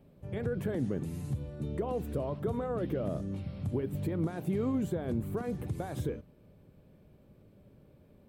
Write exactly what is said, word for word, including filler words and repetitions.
Entertainment. Golf Talk America with Tim Matthews and Frank Bassett.